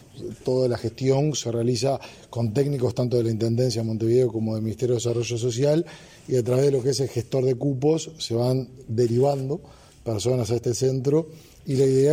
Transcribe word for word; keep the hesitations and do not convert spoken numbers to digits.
Toda la gestión se realiza con técnicos tanto de la Intendencia de Montevideo como del Ministerio de Desarrollo Social, y a través de lo que es el gestor de cupos se van derivando personas a este centro, y la idea